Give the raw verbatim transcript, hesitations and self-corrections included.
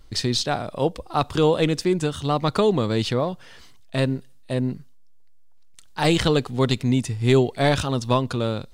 Ik zei, sta op april eenentwintig, laat maar komen, weet je wel. En, en eigenlijk word ik niet heel erg aan het wankelen